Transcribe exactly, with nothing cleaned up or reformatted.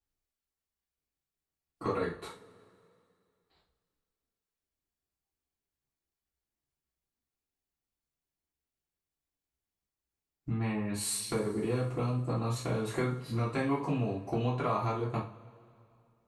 Correcto. Me serviría de pronto, no sé, es que no tengo como cómo trabajarlo